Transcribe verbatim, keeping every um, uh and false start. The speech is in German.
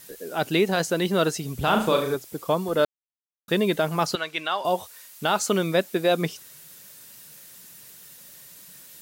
Athlet heißt ja nicht nur, dass ich einen Plan vorgesetzt bekomme oder Training Gedanken mache, sondern genau auch nach so einem Wettbewerb mich